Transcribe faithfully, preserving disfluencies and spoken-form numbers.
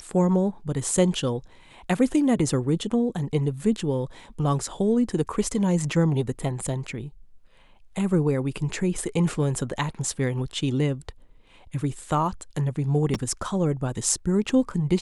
formal but essential, everything that is original and individual belongs wholly to the Christianized Germany of the tenth century. Everywhere we can trace the influence of the atmosphere in which she lived. Every thought and every motive is colored by the spiritual condition